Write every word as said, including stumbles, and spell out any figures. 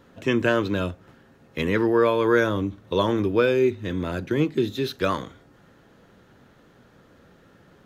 ten times now, and everywhere all around along the way, and my drink is just gone.